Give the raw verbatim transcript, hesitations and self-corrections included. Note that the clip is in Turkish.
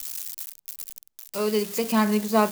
Öylelikle kendine güzel